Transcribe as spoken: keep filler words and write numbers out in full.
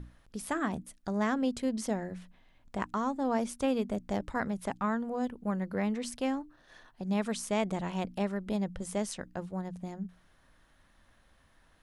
Besides, allow me to observe that although I stated that the apartments at Arnwood were on a grander scale, I never said that I had ever been a possessor of one of them.